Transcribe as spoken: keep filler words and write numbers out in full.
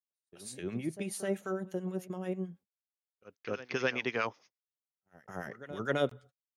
assume you'd be safer than with mine. Good, because I need to go. All right, we're gonna